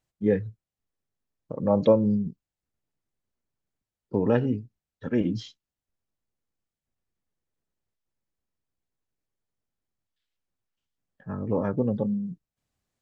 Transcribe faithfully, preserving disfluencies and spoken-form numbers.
Iya, kalau nonton bola sih sering. Kalau aku nonton